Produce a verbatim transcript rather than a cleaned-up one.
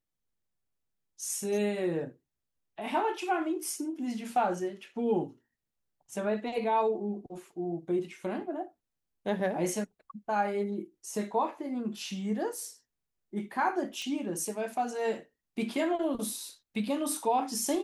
Você é relativamente simples de fazer. Tipo, você vai pegar o, o, o peito de frango, né? Aham. Aí você vai cortar ele, você corta ele em tiras e cada tira você vai fazer pequenos pequenos cortes sem